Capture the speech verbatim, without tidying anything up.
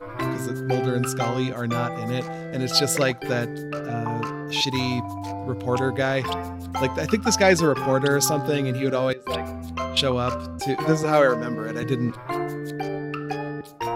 because Mulder and Scully are not in it, and it's just like that uh, shitty reporter guy. Like, I think this guy's a reporter or something, and he would always like show up to. This is how I remember it. I didn't.